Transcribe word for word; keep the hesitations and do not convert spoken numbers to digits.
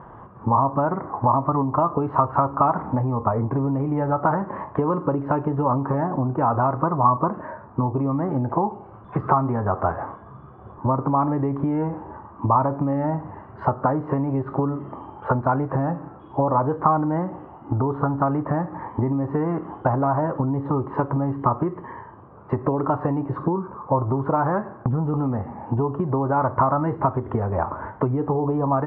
वहाँ पर वहाँ पर उनका कोई साक्षात्कार नहीं होता, इंटरव्यू नहीं लिया जाता है। केवल परीक्षा के जो अंक हैं उनके आधार पर वहाँ पर नौकरियों में इनको स्थान दिया जाता है। वर्तमान में देखिए भारत में सत्ताईस सैनिक स्कूल संचालित हैं और राजस्थान में दो संचालित हैं, जिनमें से पहला है उन्नीस सौ इकसठ में स्थापित चित्तौड़ का सैनिक स्कूल और दूसरा है झुंझुनू में, जो कि दो हज़ार अठारह में स्थापित किया गया। तो ये तो हो गई हमारे